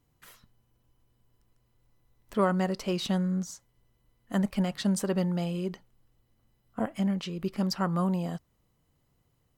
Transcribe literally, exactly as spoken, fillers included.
Through our meditations and the connections that have been made, our energy becomes harmonious.